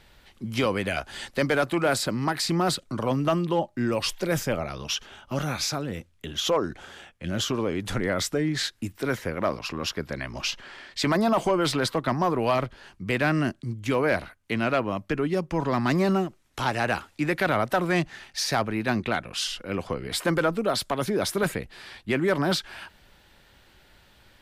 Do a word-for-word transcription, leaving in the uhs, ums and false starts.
Lloverá. Temperaturas máximas rondando los trece grados. Ahora sale el sol en el sur de Vitoria-Gasteiz y trece grados los que tenemos. Si mañana jueves les toca madrugar, verán llover en Araba, pero ya por la mañana parará y de cara a la tarde se abrirán claros el jueves. Temperaturas parecidas, trece, y el viernes